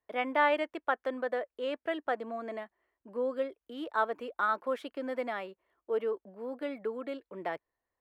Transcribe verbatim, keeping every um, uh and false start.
രണ്ടായിരത്തിപത്തൊൻപത് April പതിമൂന്നിന് Google ഈ അവധി ആഘോഷിക്കുന്നതിനായി ഒരു ഗൂഗിൾ ഡൂഡിൽ ഉണ്ടാക്കി.